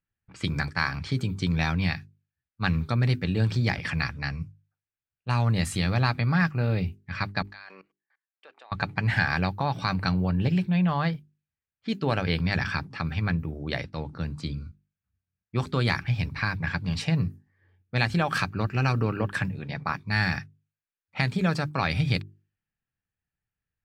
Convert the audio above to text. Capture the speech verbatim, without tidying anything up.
สิ่งต่างๆที่จริงๆแล้วเนี่ยมันก็ไม่ได้เป็นเรื่องที่ใหญ่ขนาดนั้นเราเนี่ยเสียเวลาไปมากเลยนะครับกับการจดจ่อกับปัญหาแล้วก็ความกังวลเล็กๆน้อยๆที่ตัวเราเองเนี่ยแหละครับทำให้มันดูใหญ่โตเกินจริงยกตัวอย่างให้เห็นภาพนะครับอย่างเช่นเวลาที่เราขับรถแล้วเราโดนรถคันอื่นเนี่ยปาดหน้าแทนที่เราจะปล่อยให้เหตุ